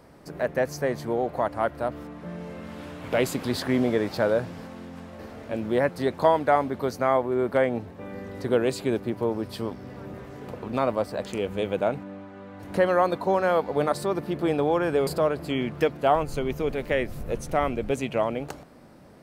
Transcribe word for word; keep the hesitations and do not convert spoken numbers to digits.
At that stage, we were all quite hyped up, basically screaming at each other. And we had to calm down because now we were going to go rescue the people, which none of us actually have ever done. Came around the corner, when I saw the people in the water, they started to dip down, so we thought, okay, it's time, they're busy drowning.